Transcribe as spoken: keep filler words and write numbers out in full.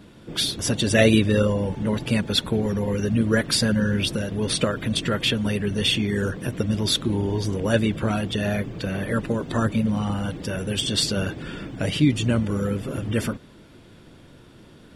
such as Aggieville, North Campus Corridor, the new rec centers that will start construction later this year at the middle schools, the Levee project, uh, airport parking lot. Uh, there's just a, a huge number of, of different